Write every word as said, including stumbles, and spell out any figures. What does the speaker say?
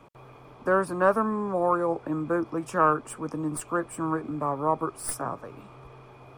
There is another memorial in Bootley Church with an inscription written by Robert Southey.